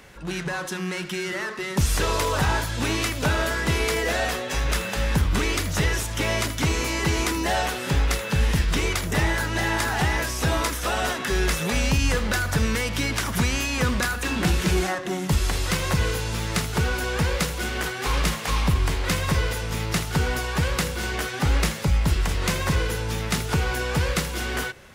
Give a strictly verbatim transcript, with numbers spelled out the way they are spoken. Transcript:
We about to make it happen. So hot, we burn it up. We just can't get enough. Get down now, have some fun, 'cause we about to make it. We about to make it happen.